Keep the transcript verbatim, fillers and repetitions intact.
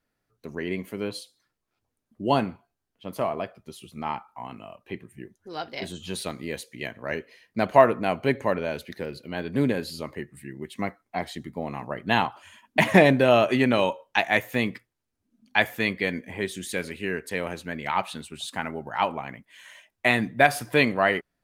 the rating for this. One, Chantel, I like that this was not on uh, pay-per-view. Loved it. This is just on E S P N, right? Now, part of now, a big part of that is because Amanda Nunes is on pay-per-view, which might actually be going on right now. And uh, you know, I, I think, I think, and Jesus says it here, Teo has many options, which is kind of what we're outlining. And that's the thing, right?